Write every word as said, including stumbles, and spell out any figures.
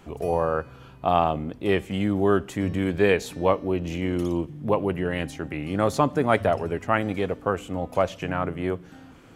Or um, if you were to do this, what would you, what would your answer be? You know, something like that, where they're trying to get a personal question out of you.